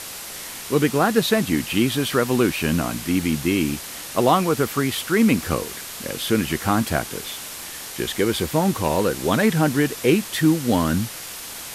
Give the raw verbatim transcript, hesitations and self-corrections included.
We'll be glad to send you Jesus Revolution on D V D, along with a free streaming code as soon as you contact us. Just give us a phone call at one eight hundred, eight two one,